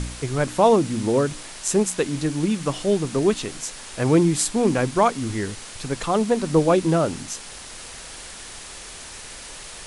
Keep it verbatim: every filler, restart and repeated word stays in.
who had followed you, Lord, since that you did leave the hold of the witches, and when you swooned I brought you here, to the convent of the White Nuns.